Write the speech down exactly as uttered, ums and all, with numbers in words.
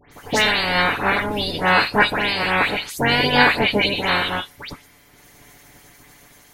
Xenia, Armina, Caprera, Xperia e Telegrama.